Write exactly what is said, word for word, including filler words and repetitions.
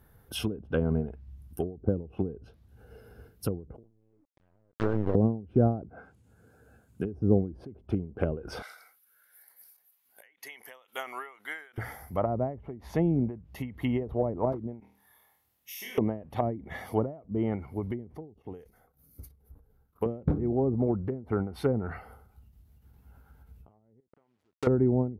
slits down in it, four pedal slits. So we're twenty a long shot. This is only sixteen pellets. eighteen pellet done real good, but I've actually seen the T P S White Lightning shoot them that tight without being with being full split, but it was more denser in the center. All right, here comes the thirty-one